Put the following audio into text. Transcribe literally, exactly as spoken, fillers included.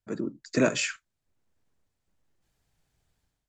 بدود، تلاش.